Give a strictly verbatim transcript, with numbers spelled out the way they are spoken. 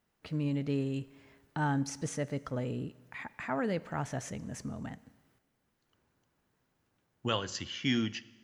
community um, specifically, h- how are they processing this moment? Well, it's a huge